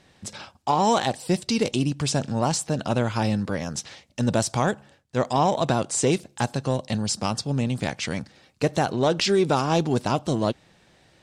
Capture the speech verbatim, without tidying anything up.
All at fifty to eighty percent less than other high-end brands. And the best part? They're all about safe, ethical, and responsible manufacturing. Get that luxury vibe without the luxury.